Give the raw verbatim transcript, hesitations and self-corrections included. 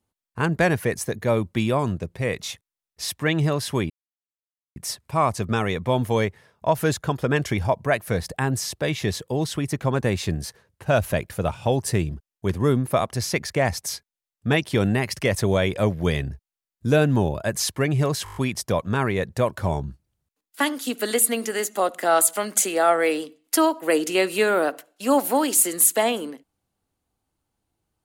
and benefits that go beyond the pitch. Spring Hill Suites, part of Marriott Bonvoy, offers complimentary hot breakfast and spacious all-suite accommodations, perfect for the whole team, with room for up to six guests. Make your next getaway a win. Learn more at spring hill suites dot marriott dot com. Thank you for listening to this podcast from T R E, Talk Radio Europe, your voice in Spain.